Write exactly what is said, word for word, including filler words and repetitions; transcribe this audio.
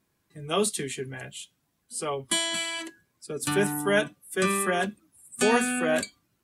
and those two should match. So, so it's fifth fret, fifth fret, fourth fret,